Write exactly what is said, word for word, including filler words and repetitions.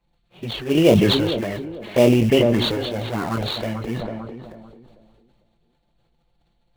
He's really a businessman, fairly big businessman, I understand.